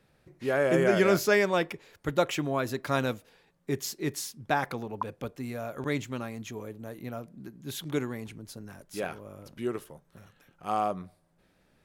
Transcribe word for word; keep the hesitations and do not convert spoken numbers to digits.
Yeah, yeah, yeah. The, you yeah. know what I'm saying? Like production wise, it kind of it's it's back a little bit, but the uh, arrangement I enjoyed, and I, you know, th- there's some good arrangements in that. So, yeah, uh, it's beautiful. Yeah. Um,